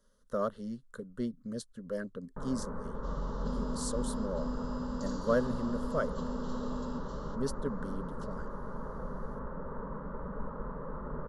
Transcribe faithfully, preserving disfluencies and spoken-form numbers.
thought he could beat Mister Bantam easily. He was so small, and invited him to fight. Mister B declined.